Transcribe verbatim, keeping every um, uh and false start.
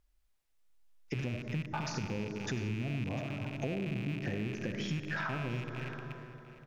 It was impossible to remember all the details that he covered